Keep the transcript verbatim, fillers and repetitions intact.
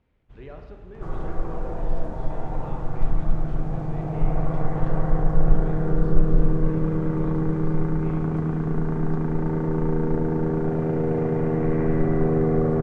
ریاست میں